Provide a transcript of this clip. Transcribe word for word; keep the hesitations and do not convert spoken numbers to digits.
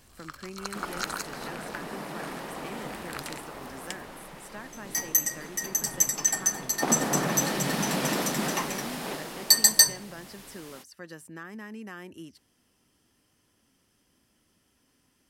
From premium gifts to show-stopping flavors and irresistible desserts, start by saving thirty-three percent this time. Then get a fifteen stem bunch of tulips for just nine ninety-nine each.